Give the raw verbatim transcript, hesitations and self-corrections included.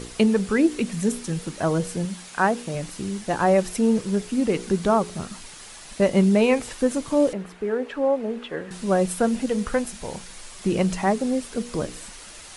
In the brief existence of Ellison, I fancy that I have seen refuted the dogma that in man's physical and spiritual nature lies some hidden principle, the antagonist of bliss.